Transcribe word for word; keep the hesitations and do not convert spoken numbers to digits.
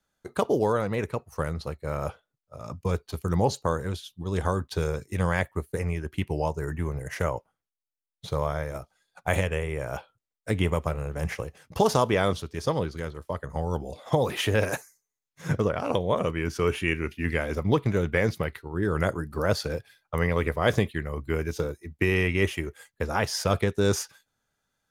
A couple were, and I made a couple friends, like, uh, uh, but for the most part, it was really hard to interact with any of the people while they were doing their show. So I, uh, I had a, uh, I gave up on it eventually. Plus, I'll be honest with you, some of these guys are fucking horrible. Holy shit. I was like, I don't want to be associated with you guys. I'm looking to advance my career, not regress it. I mean, like, if I think you're no good, it's a big issue because I suck at this.